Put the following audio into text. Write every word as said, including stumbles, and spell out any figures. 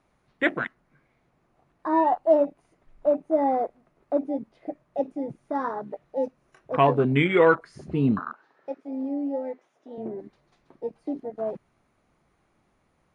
different? Uh, it's it's a it's a it's a sub. It's, it's called a, the New York Steamer. It's a New York Steamer. It's super great.